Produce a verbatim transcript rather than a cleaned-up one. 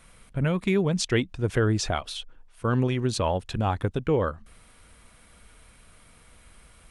Pinocchio went straight to the fairy's house, firmly resolved to knock at the door.